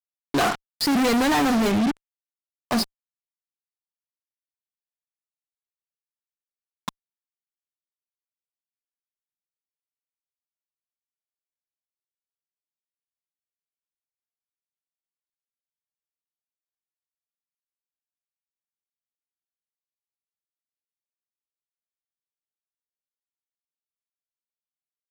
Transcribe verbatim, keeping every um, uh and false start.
sirviéndole a los demás.